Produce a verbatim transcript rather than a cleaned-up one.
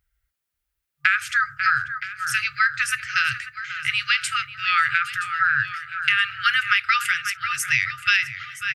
After work, so he worked as a cook, and he went to a bar after work, and one of my girlfriends was there, but